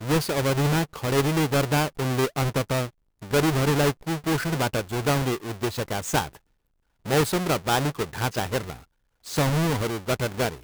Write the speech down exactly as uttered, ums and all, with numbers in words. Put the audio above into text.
यस अवधिमा खडेरीले गर्दा उनले अन्ततः गरिबहरूलाई कुपोषणबाट जोगाउने उद्देश्यका साथ मौसम र बालीको ढाँचा हेर्न समूहहरू गठन गरे।